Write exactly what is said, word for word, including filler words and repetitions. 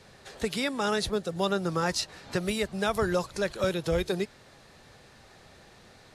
The game management that won in the match, to me, it never looked like out of doubt. And